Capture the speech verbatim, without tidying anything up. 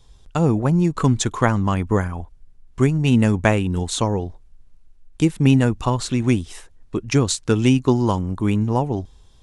Oh, when you come to crown my brow, bring me no bay nor sorrel. Give me no parsley wreath, but just the legal long green laurel.